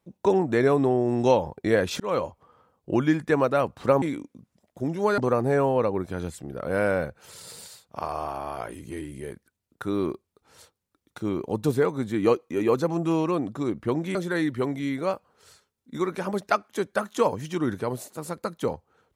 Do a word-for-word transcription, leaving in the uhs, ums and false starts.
뚜껑 내려놓은 거, 예, 싫어요. 올릴 때마다 불안, 공중화장 불안해요. 라고 이렇게 하셨습니다. 예. 아, 이게, 이게, 그, 그, 어떠세요? 그, 이제, 여, 여자분들은 그 변기, 화장실에 이 변기가, 이거 이렇게 한 번씩 닦죠, 닦죠? 휴지로 이렇게 한 번씩 싹싹 닦죠?